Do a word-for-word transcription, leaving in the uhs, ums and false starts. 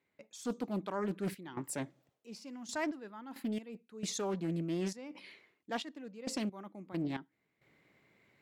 sotto controllo le tue finanze e se non sai dove vanno a finire i tuoi soldi ogni mese, lasciatelo dire, sei in buona compagnia.